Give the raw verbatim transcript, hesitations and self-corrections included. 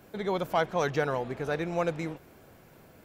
I'm going to go with a five color general because I didn't want to be